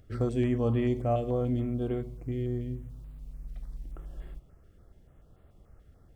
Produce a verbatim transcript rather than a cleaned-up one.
Fazivadi kava mindörökké.